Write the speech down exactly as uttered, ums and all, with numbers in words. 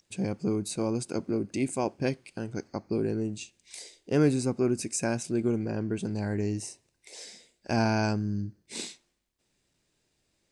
Try upload. So I'll just upload default pic and click upload image. Image is uploaded successfully. Go to members and there it is. Um,